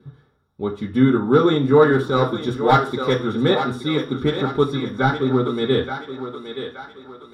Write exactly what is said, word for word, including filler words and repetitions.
What you do to really enjoy yourself is just watch the catcher's mitt and see if the pitcher puts it exactly where the mitt is.